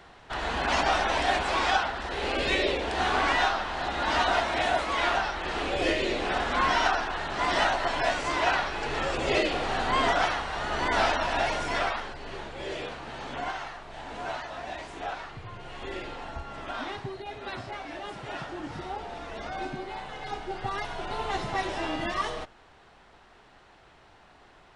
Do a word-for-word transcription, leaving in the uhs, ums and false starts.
Ocupar tot l'espai central